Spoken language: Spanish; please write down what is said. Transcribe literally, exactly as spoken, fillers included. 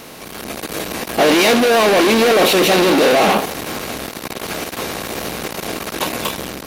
Adrián llegó a Bolivia a los seis años de edad.